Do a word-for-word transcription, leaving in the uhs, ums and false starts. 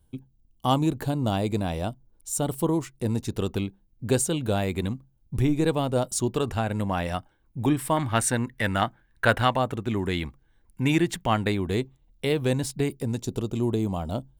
ആമിർ ഖാൻ നായകനായ സർഫറോഷ് എന്ന ചിത്രത്തിൽ ഗസൽ ഗായകനും ഭീകരവാദ സൂത്രധാരനുമായ ഗുൽഫാം ഹസൻ എന്ന കഥാപാത്രത്തിലൂടെയും നീരജ് പാണ്ഡെയുടെ എ വെനസ്ഡേ എന്ന ചിത്രത്തിലൂടെയുമാണ്